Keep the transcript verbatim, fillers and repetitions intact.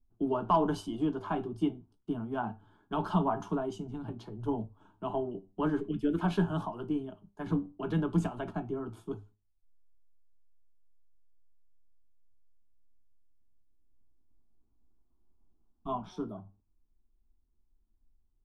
我抱着喜剧的态度进电影院，然后看完出来心情很沉重，然后我我只我觉得它是很好的电影，但是我真的不想再看第二次。啊，是的。